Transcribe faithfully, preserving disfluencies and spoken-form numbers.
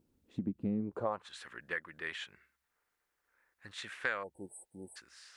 She became conscious of her degradation, and she fell to excuses.